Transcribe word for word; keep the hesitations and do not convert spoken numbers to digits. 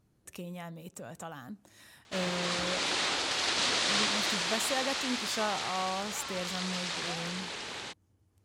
kényelmétől talán. Ö, most itt beszélgetünk, és a, azt érzem, hogy